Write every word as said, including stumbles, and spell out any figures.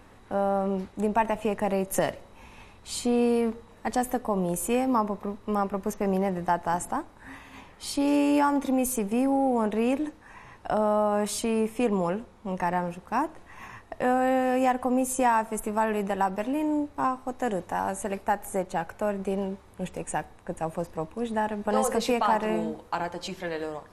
din partea fiecarei țări. Și această comisie m-a propus pe mine de data asta și eu am trimis C V-ul, un reel și filmul în care am jucat, iar comisia festivalului de la Berlin a hotărât, a selectat zece actori din, nu știu exact câți au fost propuși, dar bănesc că fiecare... arată cifrele lor.